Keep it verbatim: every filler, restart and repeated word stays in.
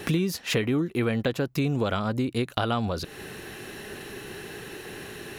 please scheduled इव्हँटाच्या तीन वरांआदीं एक alarm वाजय